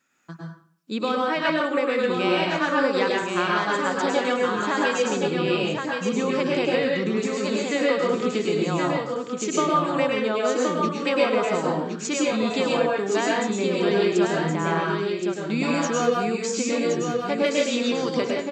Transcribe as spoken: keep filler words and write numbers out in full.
이번 팔강 프로그램을 통해 하루 약 사만 사천여 명 이상의 시민이 무료 혜택을 누릴 수 있을 것으로 기대되며 시범 프로그램 운영은 육 개월에서 십이 개월 동안 진행될 예정입니다. 뉴욕주와 뉴욕시는 팬데믹 이후